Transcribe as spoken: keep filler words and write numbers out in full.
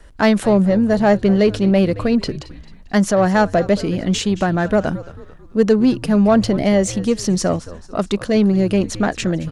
I inform him that I have been lately made acquainted, and so I have by Betty, and she by my brother, with the weak and wanton airs he gives himself of declaiming against matrimony.